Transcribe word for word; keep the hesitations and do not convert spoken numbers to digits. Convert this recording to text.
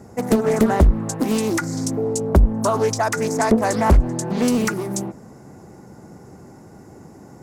Take away my peace, but with a peace I cannot leave.